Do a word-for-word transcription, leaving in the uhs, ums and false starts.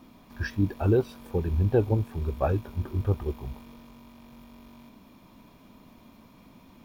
Geschieht alles vor dem Hintergrund von Gewalt und Unterdrückung.